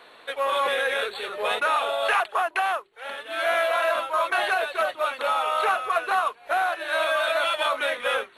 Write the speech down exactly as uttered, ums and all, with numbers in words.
Shut one down!